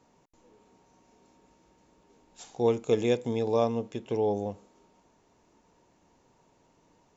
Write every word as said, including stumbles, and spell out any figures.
сколько лет милану петрову